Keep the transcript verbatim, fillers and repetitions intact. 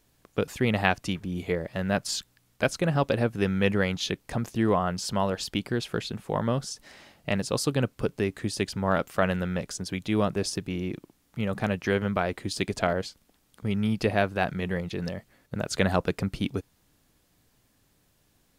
about three and a half D B here, and that's that's going to help it have the mid-range to come through on smaller speakers first and foremost, and it's also going to put the acoustics more up front in the mix, since we do want this to be, you know, kind of driven by acoustic guitars. We need to have that mid-range in there, and that's going to help it compete with